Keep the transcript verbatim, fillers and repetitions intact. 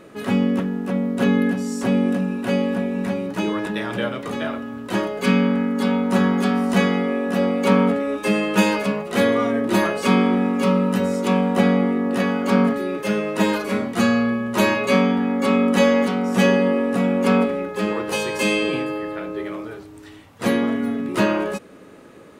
C, D, or the down, down, up, up, down, up.